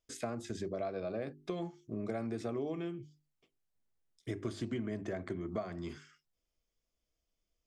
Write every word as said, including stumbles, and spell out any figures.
stanze separate da letto, un grande salone e possibilmente anche due bagni.